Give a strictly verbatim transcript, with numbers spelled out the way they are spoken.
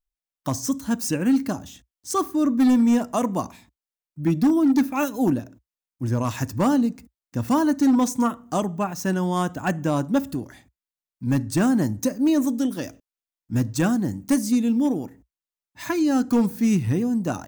قسطها بسعر الكاش صفر بالمية أرباح بدون دفعة أولى، ولراحة بالك كفالة المصنع أربع سنوات عداد مفتوح، مجانا تأمين ضد الغير، مجانا تسجيل المرور. حياكم في هيونداي.